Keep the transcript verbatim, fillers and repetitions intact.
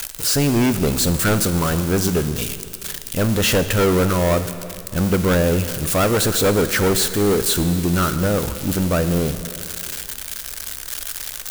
The same evening some friends of mine visited me. M. de Chateau Renaud, M. de Bray, and five or six other choice spirits whom we did not know, even by name.